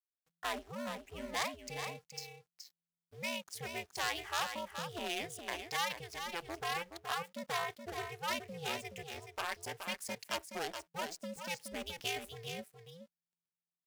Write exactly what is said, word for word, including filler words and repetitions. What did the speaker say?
I hope you liked it. Next we will tie half of the hairs and tie using rubber band. After that we will divide the hairs into two parts and fix it upwards. Watch these steps very carefully.